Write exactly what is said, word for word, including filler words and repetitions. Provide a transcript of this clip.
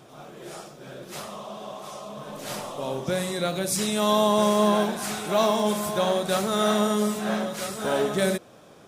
با بیرق سیاه راه افتادم با